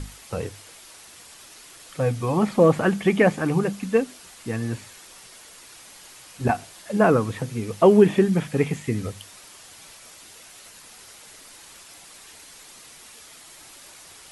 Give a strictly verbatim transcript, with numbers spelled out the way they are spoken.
طيب. طيب بص، هو سؤال تريكي اساله لك كده يعني بس. لا لا لا، مش هتجيبه. اول فيلم في تاريخ السينما.